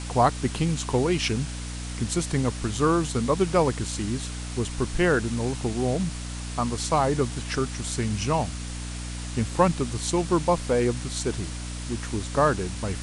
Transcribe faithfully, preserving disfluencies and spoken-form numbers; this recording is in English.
o'clock, the king's collation, consisting of preserves and other delicacies, was prepared in the little room on the side of the church of Saint Jean, in front of the silver buffet of the city, which was guarded by